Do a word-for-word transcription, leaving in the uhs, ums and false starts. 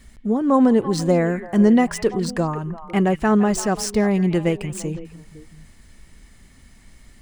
One moment it was there, and the next it was gone, and I found myself staring into vacancy.